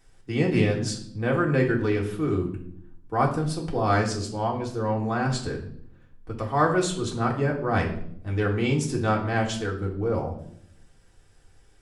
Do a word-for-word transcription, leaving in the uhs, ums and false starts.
The Indians, never niggardly of food, brought them supplies as long as their own lasted, but the harvest was not yet ripe, and their means did not match their goodwill.